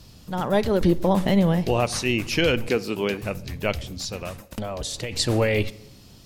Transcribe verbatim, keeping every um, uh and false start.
Not regular people, anyway. We'll have to see. It should, because of the way they have the deductions set up. No, it takes away